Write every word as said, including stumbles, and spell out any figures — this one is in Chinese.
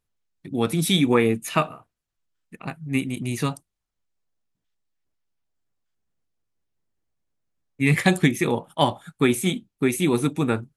我进去我也超啊，你你你说，你能看鬼戏我哦，鬼戏鬼戏我是不能，